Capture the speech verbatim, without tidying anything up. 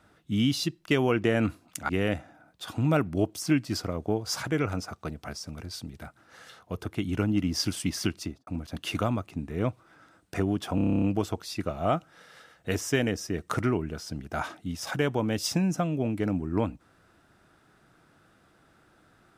이십 개월 된 아이에 정말 몹쓸 짓을 하고 살해를 한 사건이 발생을 했습니다. 어떻게 이런 일이 있을 수 있을지 정말 참 기가 막힌데요. 배우 정보석 씨가 에스엔에스에 글을 올렸습니다. 이 살해범의 신상 공개는 물론